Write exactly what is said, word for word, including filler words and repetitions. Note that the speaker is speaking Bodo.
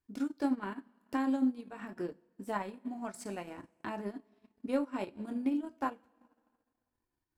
ध्रुतमआ तालमनि बाहागो जाय महर सोलाया आरो बेवहाय मोननैल' ताल